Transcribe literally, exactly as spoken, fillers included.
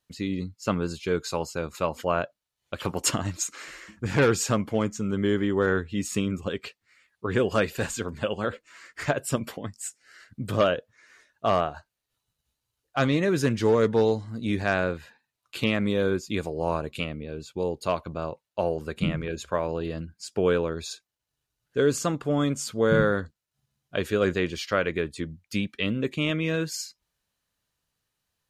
He, some of his jokes also fell flat a couple times. There are some points in the movie where he seemed like real life Ezra Miller at some points, but uh, I mean, it was enjoyable. You have cameos. You have a lot of cameos. We'll talk about all of the cameos probably in spoilers. There's some points where I feel like they just try to go too deep into cameos.